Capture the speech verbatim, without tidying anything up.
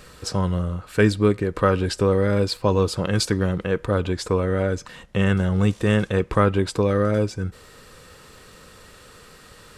It's on uh, Facebook at Project Still I Rise. Follow us on Instagram at Project Still I Rise, and on LinkedIn at Project Still I Rise. And